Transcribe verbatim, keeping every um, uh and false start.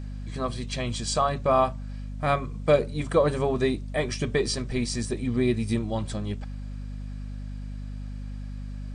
You can obviously change the sidebar, um, but you've got rid of all the extra bits and pieces that you really didn't want on your page.